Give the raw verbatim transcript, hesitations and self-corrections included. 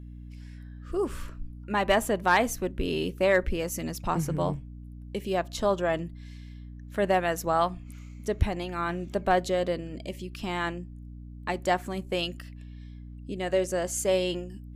Whew. My best advice would be therapy as soon as possible. Mm-hmm. If you have children, for them as well, depending on the budget and if you can. I definitely think, you know, there's a saying,